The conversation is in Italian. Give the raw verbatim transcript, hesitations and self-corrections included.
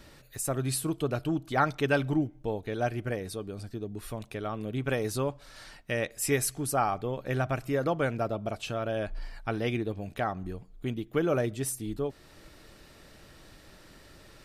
è stato distrutto da tutti, anche dal gruppo che l'ha ripreso. Abbiamo sentito Buffon che l'hanno ripreso, eh, si è scusato e la partita dopo è andato a abbracciare Allegri dopo un cambio, quindi quello l'hai gestito.